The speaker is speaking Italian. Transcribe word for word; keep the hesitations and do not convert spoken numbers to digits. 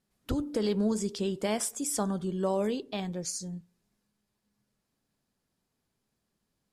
Tutte le musiche e i testi sono di Laurie Anderson.